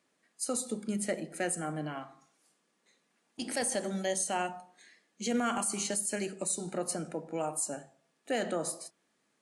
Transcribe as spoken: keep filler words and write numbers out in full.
Co stupnice I Q znamená? I Q sedmdesát, že má asi šest celá osm procenta populace. To je dost.